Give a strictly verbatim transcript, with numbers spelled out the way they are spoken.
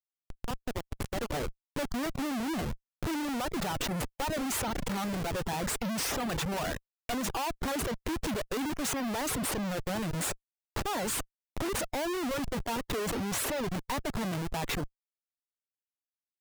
Like your premium, premium luggage options, buttery soft tongue and butter bags, and so much more. And is all priced at fifty to eighty percent less than similar brands. Plus, Prince only works with factories that use safe and ethical manufacturing.